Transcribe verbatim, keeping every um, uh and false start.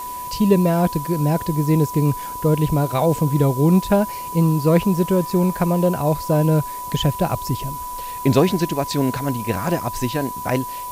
volatile Märkte, Märkte gesehen, es ging deutlich mal rauf und wieder runter. In solchen Situationen kann man dann auch seine Geschäfte absichern. In solchen Situationen kann man die gerade absichern, weil